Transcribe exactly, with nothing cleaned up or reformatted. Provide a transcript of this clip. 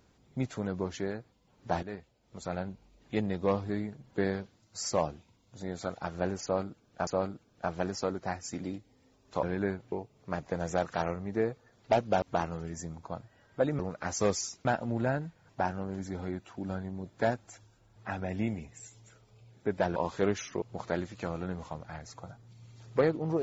میتونه باشه؟ بله. مثلا یه نگاهی به سال، مثلا اول سال سال اول سال تحصیلی طالب رو مد نظر قرار میده، بعد برنامه ریزی میکنه. ولی اون اساس معمولا برنامه ریزی های طولانی مدت عملی نیست، به دل آخرش رو مختلفی که حالا نمیخوام عرض کنم. باید اون رو